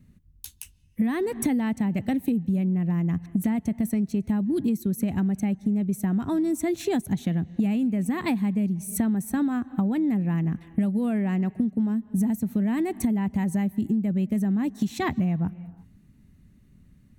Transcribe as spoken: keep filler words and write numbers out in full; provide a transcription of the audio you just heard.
Ranar Talata da karfe biyar na rana za ta kasance ta buɗe sosai a mataki na bisa ma'aunin Celsius ashirin, yayin da za a yi hadari sama-sama a wannan rana. Ragowar ranakun kuma za su fi ranar Talata zafi inda bai gaza maki sha ɗaya ba.